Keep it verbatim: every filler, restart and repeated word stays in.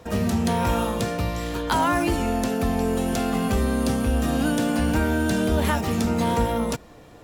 Now, are you happy now?